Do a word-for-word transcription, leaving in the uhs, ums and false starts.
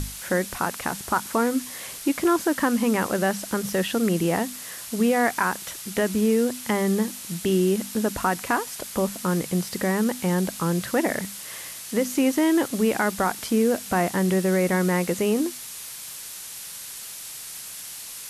preferred podcast platform. You can also come hang out with us on social media. We are at W N B the podcast, both on Instagram and on Twitter. This season, we are brought to you by Under the Radar magazine.